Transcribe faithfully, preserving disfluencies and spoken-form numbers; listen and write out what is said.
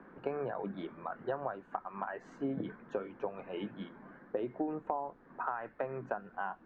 經有言聞，因為販賣私鹽聚眾起義，被官方派兵鎮壓。